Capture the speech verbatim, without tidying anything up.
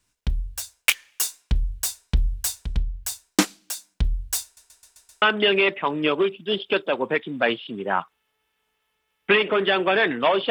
만 명의 병력을 주둔시켰다고 밝힌 바 있습니다. 블링컨 장관은 러시아